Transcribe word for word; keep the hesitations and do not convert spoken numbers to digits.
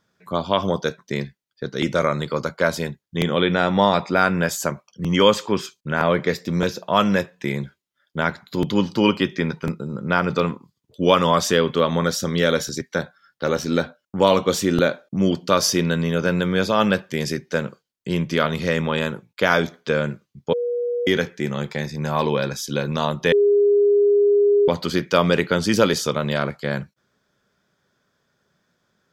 joka hahmotettiin sieltä itärannikolta käsin, niin oli nämä maat lännessä, niin joskus nämä oikeasti myös annettiin. Nämä tulkittiin, että nämä nyt on huonoa seutua monessa mielessä sitten tällaisille valkoisille muuttaa sinne, niin joten ne myös annettiin sitten intiaaniheimojen käyttöön. Piirrettiin oikein sinne alueelle silleen, että nämä on te- tapahtui sitten Amerikan sisällissodan jälkeen.